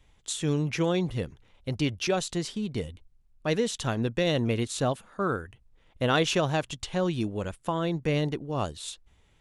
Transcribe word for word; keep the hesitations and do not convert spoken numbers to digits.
soon joined him and did just as he did. By this time the band made itself heard, and I shall have to tell you what a fine band it was.